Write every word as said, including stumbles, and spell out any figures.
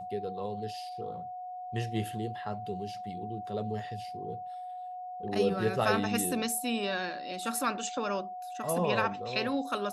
كده، اللي هو مش مش بيفليم حد ومش بيقولوا الكلام وحش و... ايوه، انا وبيطلع فعلا بحس ي... ميسي آه، يعني شخص ما عندوش حوارات، شخص اه بيلعب اللي هو حلو وخلص.